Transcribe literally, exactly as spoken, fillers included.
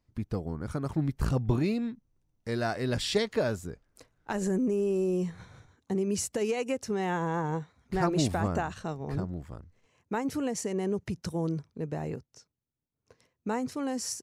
פתרון? איך אנחנו מתחברים אל, אל השקע הזה? אז אני, אני מסתייגת מה, כמובן, מהמשפט האחרון. כמובן. מיינדפולנס איננו פתרון לבעיות. מיינדפולנס